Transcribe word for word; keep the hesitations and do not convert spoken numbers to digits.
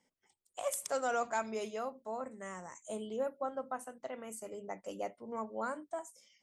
Esto no lo cambio yo por nada. El lío es cuando pasan tres meses, linda, que ya tú no aguantas,